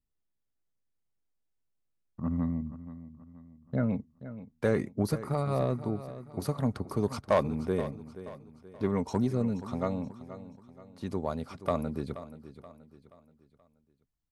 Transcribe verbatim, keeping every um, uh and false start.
음, 그냥 내가 오사카도 오사카랑 도쿄도 갔다 왔는데 이제 물론 거기서는 관광지도 많이 갔다 왔는데 이제